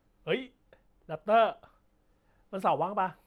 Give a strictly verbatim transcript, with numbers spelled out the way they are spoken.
เฮ้ยแรปเตอร์วันเสาร์ว่างปะ